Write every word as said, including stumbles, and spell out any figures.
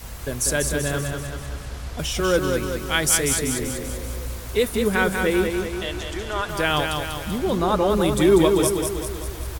then said to them, "Assuredly, I say to you, if you have faith and do not doubt, you will not only do what was